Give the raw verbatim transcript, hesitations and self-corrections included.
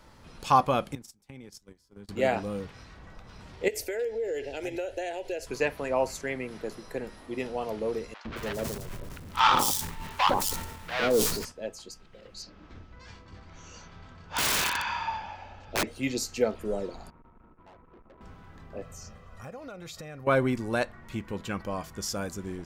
pop up instantaneously, so there's a bit yeah. of a load. It's very weird. I mean, that help desk was definitely all streaming because we couldn't, we didn't want to load it into the eleven like that. That was just, that's just embarrassing. Like, you just jumped right off. That's. I don't understand why we let people jump off the sides of these.